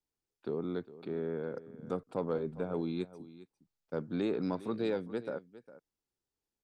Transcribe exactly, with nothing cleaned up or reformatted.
تقول لك آه، ده طبعي، ده هويتي. طب ليه المفروض هي في بيتها؟